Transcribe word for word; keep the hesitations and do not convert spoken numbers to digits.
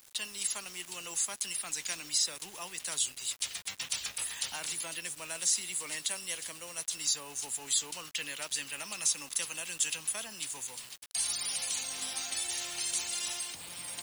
Ny fanameloana ho faty ny fanjakana misy roa ao Etazonia. Ary rivandreny avy malala sy rivo alain-trano niaraka aminao anatin'izao vaovao izao malotra ny arabo izay amin'ny lalàna manasanao mpitiavana ary njoatra amin'ny farany ny vaovao.